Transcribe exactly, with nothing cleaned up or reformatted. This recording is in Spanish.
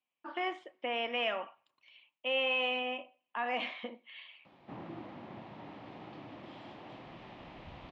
Entonces, te leo. Eh, a ver.